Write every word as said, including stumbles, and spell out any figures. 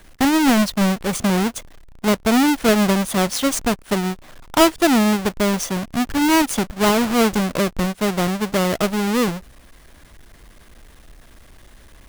announcement is made, let them inform themselves respectfully of the name of the person and pronounce it while holding open for them the door of your room.